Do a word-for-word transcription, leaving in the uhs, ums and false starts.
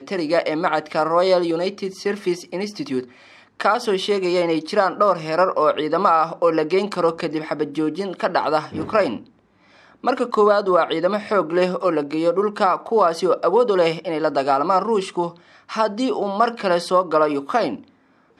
tariga ee macadka Royal United Service Institute kaasoo sheegaya inay jiraan dhowr heerar oo ciidamo ah oo la geyn karo kadib xabad joojin ka dhacda Ukraine. marka koowaad waa ciidamo xoog leh oo la geeyo dhulka kuwaasi oo awood u leh inay la dagaalamaan Ruushku haddii uu mar kale soo galo Ukraine.